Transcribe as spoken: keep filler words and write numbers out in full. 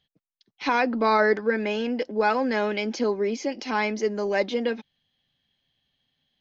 Hagbard remained well known until recent times in the legend of Hogni.